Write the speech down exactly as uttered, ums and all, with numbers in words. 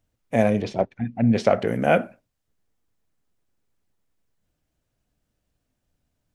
and I need to stop. I need to stop doing that.